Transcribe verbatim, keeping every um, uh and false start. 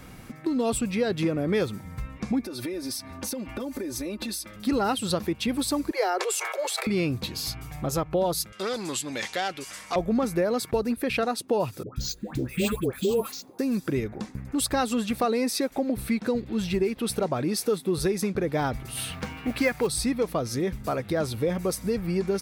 do nosso dia a dia, não é mesmo? Muitas vezes são tão presentes que laços afetivos são criados com os clientes. Mas após anos no mercado, algumas delas podem fechar as portas, deixando pessoas sem emprego. Nos casos de falência, como ficam os direitos trabalhistas dos ex-empregados? O que é possível fazer para que as verbas devidas